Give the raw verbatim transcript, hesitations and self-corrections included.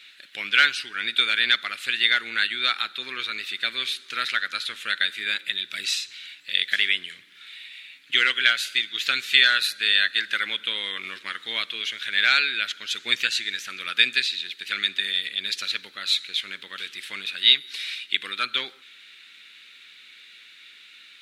pondrán su granito de arena para hacer llegar una ayuda a todos los damnificados tras la catástrofe acaecida en el país eh, caribeño. Yo creo que las circunstancias de aquel terremoto nos marcó a todos en general, las consecuencias siguen estando latentes, y especialmente en estas épocas, que son épocas de tifones allí, y por lo tanto